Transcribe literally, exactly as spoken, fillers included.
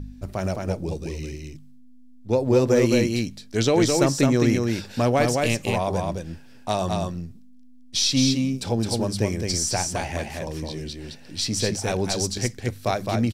and find out, find out what, what will they eat. What will, what they, will they eat? eat? There's always, There's always something, something you'll eat. My wife's, My wife's Aunt, Aunt Robin, Robin um, um, she, she told me this one thing, and it just sat in my head for all these years. years. She said, she said I will just, I will just pick, pick five, five, give me